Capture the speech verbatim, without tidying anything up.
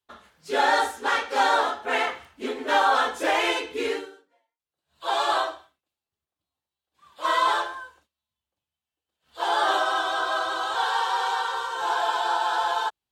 Just like a prayer, you know I'll take you. Oh, oh, oh.